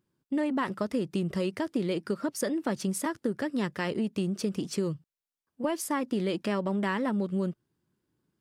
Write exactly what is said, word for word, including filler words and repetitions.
nơi bạn có thể tìm thấy các tỷ lệ cược hấp dẫn và chính xác từ các nhà cái uy tín trên thị trường. Website tỷ lệ kèo bóng đá là một nguồn